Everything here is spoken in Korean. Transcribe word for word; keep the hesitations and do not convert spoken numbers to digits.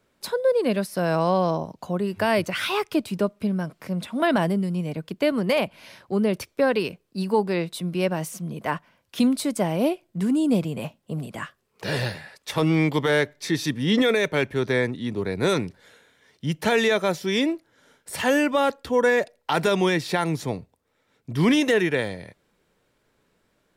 첫눈이 내렸어요. 거리가 이제 하얗게 뒤덮일 만큼 정말 많은 눈이 내렸기 때문에 오늘 특별히 이 곡을 준비해봤습니다. 김추자의 눈이 내리네입니다. 네, 천구백칠십이 년에 발표된 이 노래는 이탈리아 가수인 살바토레 아다모의 샹송 눈이 내리래